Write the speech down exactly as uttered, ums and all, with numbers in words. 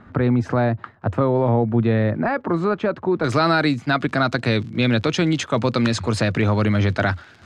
priemysle a tvojou úlohou bude najprv zo začiatku tak zlanáriť napríklad na také jemné točeníčko a potom neskôr sa aj prihovoríme, že teda